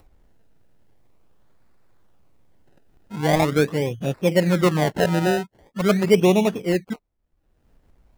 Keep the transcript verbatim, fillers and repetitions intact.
यार देखो ऐसे अगर मुझे मौका मिले, मतलब मुझे दोनों में से एक